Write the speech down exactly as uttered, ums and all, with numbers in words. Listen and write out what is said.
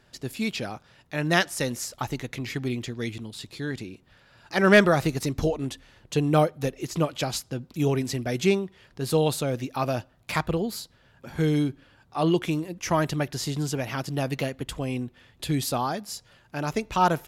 to the future, and in that sense, I think are contributing to regional security. And remember, I think it's important to note that it's not just the, the audience in Beijing, there's also the other capitals who are looking at trying to make decisions about how to navigate between two sides. And I think part of